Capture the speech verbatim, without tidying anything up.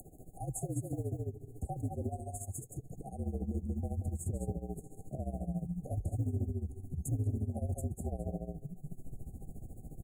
I told her probably the last, I don't know, maybe a month or so, uh, after doing all the call,